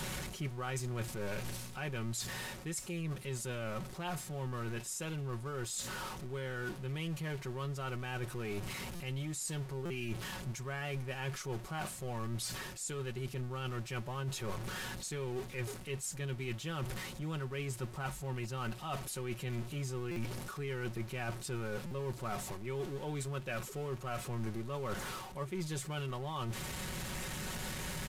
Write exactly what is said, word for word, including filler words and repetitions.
keep rising with the items. This game is a platformer that's set in reverse, where the main character runs automatically and you simply drag the actual platforms so that he can run or jump onto them. So if it's going to be a jump, you want to raise the platform he's on up so he can easily clear the gap to the lower platform. You'll always want that forward platform to be lower. Or if he's just running along,